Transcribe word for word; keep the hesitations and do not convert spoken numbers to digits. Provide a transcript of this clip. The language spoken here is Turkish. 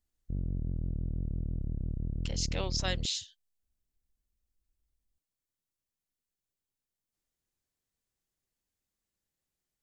Keşke olsaymış.